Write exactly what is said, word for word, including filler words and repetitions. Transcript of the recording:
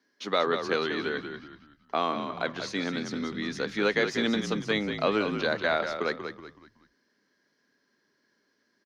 about Rip Taylor either. Um, I've just seen him in some movies. I feel like I've seen him in something other than Jackass, but I